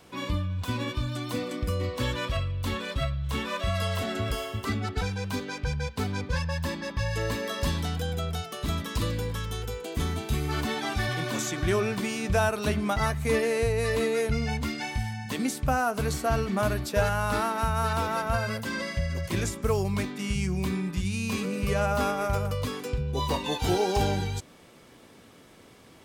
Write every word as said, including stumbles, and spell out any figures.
Imposible olvidar la imagen de mis padres al marchar, lo que les prometí un día, poco a poco